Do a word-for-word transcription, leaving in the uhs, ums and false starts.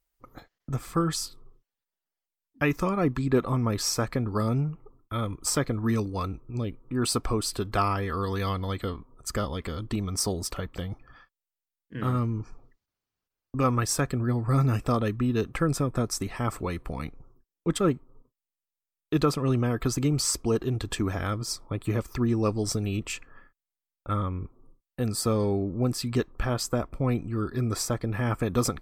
the first... I thought I beat it on my second run, um, second real one. Like, you're supposed to die early on, like a... It's got like a Demon Souls type thing. Mm. Um, but on my second real run, I thought I beat it. Turns out that's the halfway point. Which, like, it doesn't really matter, because the game's split into two halves. Like, you have three levels in each. Um... And so, once you get past that point, you're in the second half, and it doesn't